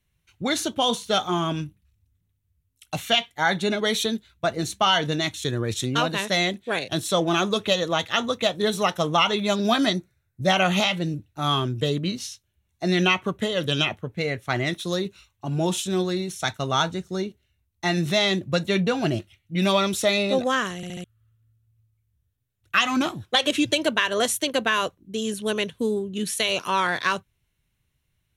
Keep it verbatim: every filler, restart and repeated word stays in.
We're supposed to um, affect our generation, but inspire the next generation. You okay. understand? Right. And so when I look at it, like I look at, there's like a lot of young women that are having um, babies and they're not prepared. They're not prepared financially, emotionally, psychologically. And then, but they're doing it. You know what I'm saying? But why? I don't know. Like if you think about it, let's think about these women who you say are out